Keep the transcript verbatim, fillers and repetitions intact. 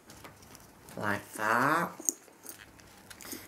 ลายฟ้า